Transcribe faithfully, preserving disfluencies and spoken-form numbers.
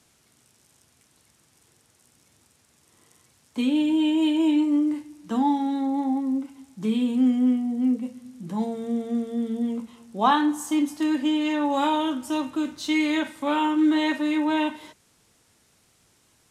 Ding dong, ding dong. One seems to hear words of good cheer from everywhere.